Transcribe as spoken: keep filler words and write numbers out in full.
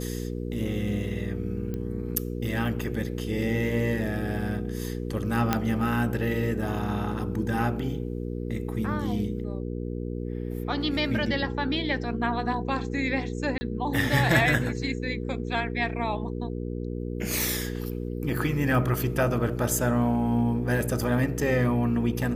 e, e anche perché eh, tornava mia madre da Abu Dhabi e quindi... Ah, ecco. Ogni membro quindi... della famiglia tornava da una parte diversa del mondo e hai deciso di incontrarmi a Roma. E quindi ne ho approfittato per passare un... è stato veramente un weekend